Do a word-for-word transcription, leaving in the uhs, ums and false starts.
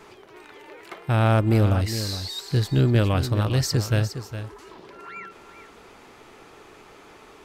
Uh, meal ice. There's no meal ice on that list, is there?